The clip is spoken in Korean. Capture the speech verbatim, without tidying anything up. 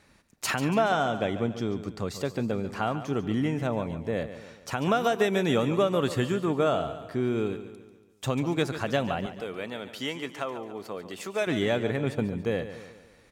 장마가 이번 주부터 시작된다고 해서 다음 주로 밀린 상황인데 장마가 되면 연관어로 제주도가 그 전국에서 가장 많이 떠요. 왜냐하면 비행기를 타고서 이제 휴가를 예약을 해놓으셨는데